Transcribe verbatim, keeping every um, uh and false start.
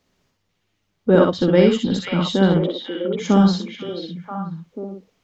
Where observation is concerned, trust